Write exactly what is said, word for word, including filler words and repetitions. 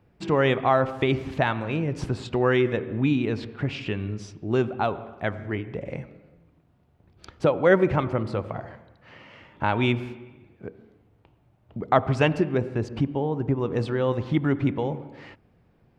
Story of our faith family. It's the story that we as Christians live out every day. So where have we come from so far? Uh, we've are presented with this people, the people of Israel, the Hebrew people,